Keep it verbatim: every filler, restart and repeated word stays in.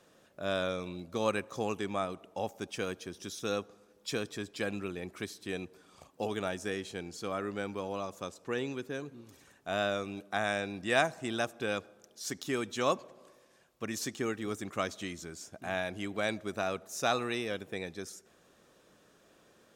um, God had called him out of the churches to serve churches generally and Christian organizations. So I remember all of us praying with him. Mm. Um, and yeah, he left a secure job, but his security was in Christ Jesus. Mm. And he went without salary or anything and just